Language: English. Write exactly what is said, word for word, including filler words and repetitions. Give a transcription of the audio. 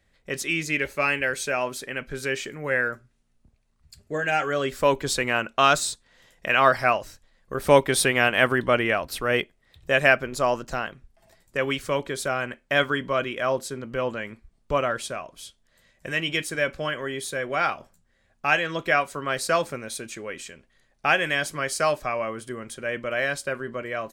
it's easy to find ourselves in a position where we're not really focusing on us and our health. We're focusing on everybody else, right? That happens all the time. That we focus on everybody else in the building but ourselves. And then you get to that point where you say, wow, I didn't look out for myself in this situation. I didn't ask myself how I was doing today, but I asked everybody else.